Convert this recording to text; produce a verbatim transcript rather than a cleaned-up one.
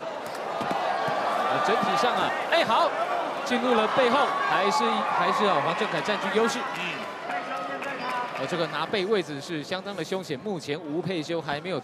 呃，整体上啊，哎好，进入了背后，还是还是啊，黄振凯占据优势。嗯。呃，这个拿背位置是相当的凶险，目前吴佩修还没有。